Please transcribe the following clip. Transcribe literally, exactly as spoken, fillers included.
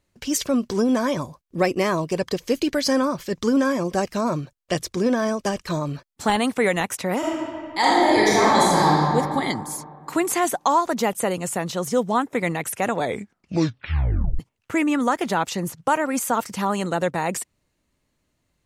piece from Blue Nile. Right now, get up to fifty percent off at Blue Nile dot com. That's Blue Nile dot com. Planning for your next trip? Elevate your travel style with Quince. Quince has all the jet-setting essentials you'll want for your next getaway. Like premium luggage options, buttery soft Italian leather bags,